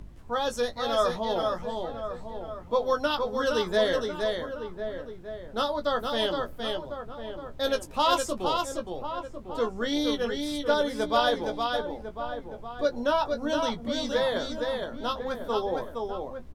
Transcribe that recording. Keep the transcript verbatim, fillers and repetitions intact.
present in our home, in our home. But we're not but we're really, not there. Really there. Really there. Not with our not family. With our family. Our family. And it's possible, and it's possible, possible to read to and read study and the Bible, the Bible, the Bible, but not but really not be, really there. be there, not with the Lord.